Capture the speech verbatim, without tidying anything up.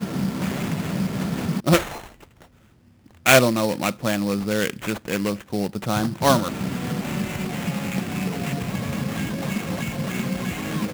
I don't know what my plan was there. It just, it looked cool at the time. Armor.